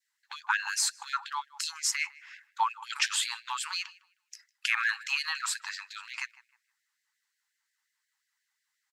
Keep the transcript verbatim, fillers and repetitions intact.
a las cuatro quince con ochocientos mil, que mantiene los setecientos mil que